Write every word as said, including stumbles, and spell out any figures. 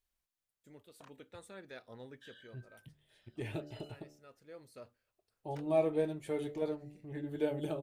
Yumurtası bulduktan sonra bir de analık yapıyor onlara. Bir tanesini hatırlıyor musun? Onlar benim çocuklarım bile bile